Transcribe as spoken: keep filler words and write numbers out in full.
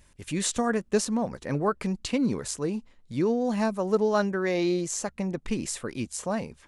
If you start at this moment and work continuously, you'll have a little under a second apiece for each slave.